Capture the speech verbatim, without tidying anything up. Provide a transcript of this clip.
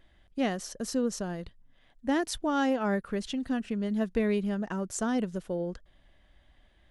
Yes, a suicide. That's why our Christian countrymen have buried him outside of the fold.